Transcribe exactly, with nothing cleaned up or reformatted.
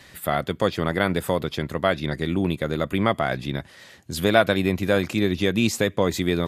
fatto. E poi c'è una grande foto a centropagina, che è l'unica della prima pagina, svelata l'identità del killer jihadista, e poi si vedono